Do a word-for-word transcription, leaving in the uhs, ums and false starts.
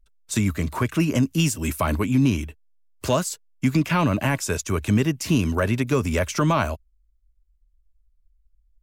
so you can quickly and easily find what you need. Plus, you can count on access to a committed team ready to go the extra mile